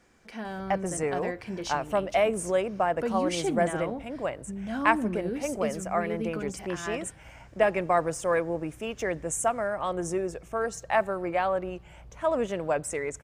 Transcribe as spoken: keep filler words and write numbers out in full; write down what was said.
at the zoo uh, from agents. eggs laid by the but colony's resident know, penguins. No African penguins are really an endangered species. Doug and Barbara's story will be featured this summer on the zoo's first ever reality television web series.